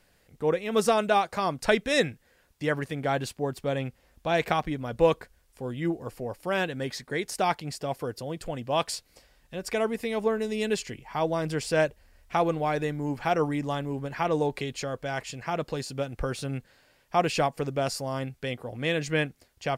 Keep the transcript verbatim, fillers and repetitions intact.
Go to amazon dot com, type in The Everything Guide to Sports Betting, buy a copy of my book for you or for a friend. It makes a great stocking stuffer. It's only twenty bucks, and it's got everything I've learned in the industry, how lines are set, how and why they move, how to read line movement, how to locate sharp action, how to place a bet in person, how to shop for the best line, bankroll management, chapter